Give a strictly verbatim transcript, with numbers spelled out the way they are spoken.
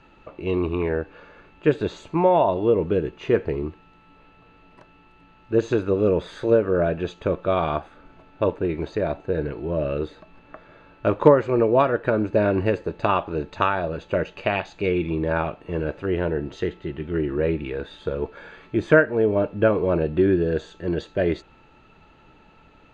in here. Just a small little bit of chipping. This is the little sliver I just took off. Hopefully you can see how thin it was. Of course, when the water comes down and hits the top of the tile, it starts cascading out in a three hundred sixty degree radius. So you certainly want, don't want to do this in a space